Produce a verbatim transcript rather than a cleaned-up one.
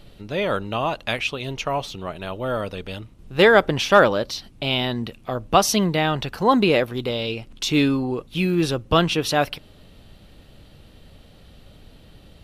They are not actually in Charleston right now. Where are they, Ben? They're up in Charlotte and are busing down to Columbia every day to use a bunch of South Carolina